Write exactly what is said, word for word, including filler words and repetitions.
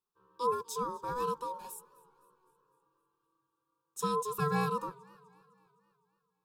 命を奪われています。チェンジ・ザ・ワールド。